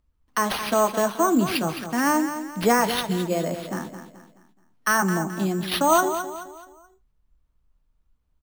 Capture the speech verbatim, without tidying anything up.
از ساقه ها می ساختن، جشن می گرفتن. اما امسال